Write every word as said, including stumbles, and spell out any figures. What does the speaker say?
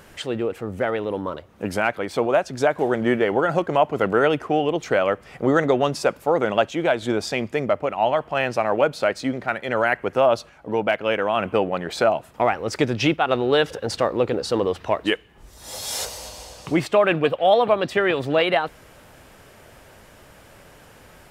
actually do it for very little money. Exactly. So well, that's exactly what we're going to do today. We're going to hook them up with a really cool little trailer, and we're going to go one step further and let you guys do the same thing by putting all our plans on our website so you can kind of interact with us or go back later on and build one yourself. All right, let's get the Jeep out of the lift and start looking at some of those parts. Yep. We started with all of our materials laid out